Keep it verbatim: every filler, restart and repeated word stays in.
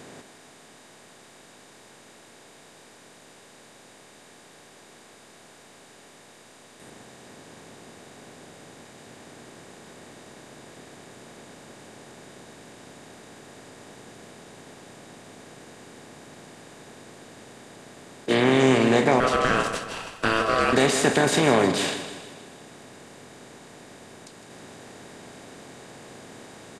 Hum, legal. Desse você pensa em onde?